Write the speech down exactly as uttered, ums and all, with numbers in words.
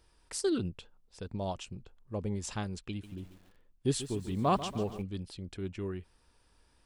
"Excellent," said Marchmont, rubbing his hands gleefully. "This will be much more convincing to a jury."